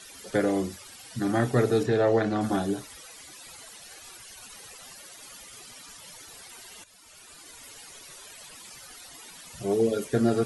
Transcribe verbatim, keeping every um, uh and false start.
pero no me acuerdo si era buena o mala. Oh, es que no sé